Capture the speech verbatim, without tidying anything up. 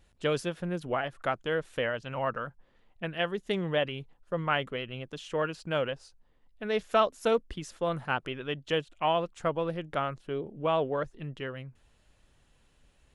Joseph and his wife got their affairs in order, and everything ready for migrating at the shortest notice, and they felt so peaceful and happy that they judged all the trouble they had gone through well worth enduring.